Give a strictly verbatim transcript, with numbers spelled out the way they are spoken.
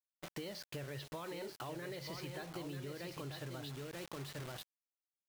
que responen a una necessitat de millora i conservació.